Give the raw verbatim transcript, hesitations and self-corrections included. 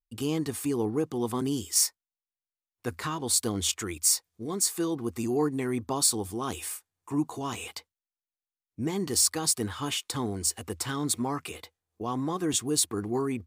began to feel a ripple of unease. The cobblestone streets, once filled with the ordinary bustle of life, grew quiet. Men discussed in hushed tones at the town's market, while mothers whispered worried